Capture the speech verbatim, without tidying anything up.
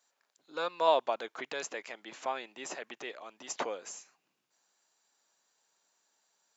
Learn more about the critters that can be found in this habitat on these tours.